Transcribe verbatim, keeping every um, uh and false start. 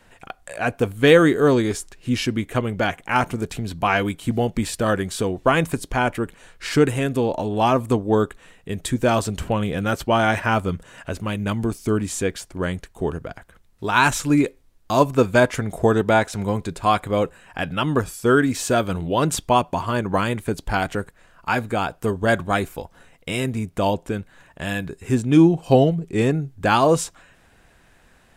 At the very earliest, he should be coming back after the team's bye week. He won't be starting. So Ryan Fitzpatrick should handle a lot of the work in two thousand twenty, and that's why I have him as my number thirty-sixth ranked quarterback. Lastly, of the veteran quarterbacks I'm going to talk about, at number thirty-seven, one spot behind Ryan Fitzpatrick, I've got the Red Rifle, Andy Dalton, and his new home in Dallas